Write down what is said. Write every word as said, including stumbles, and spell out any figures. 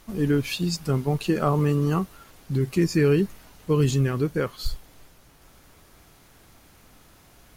est le fils d'un banquier arménien de Kayseri, originaire de Perse.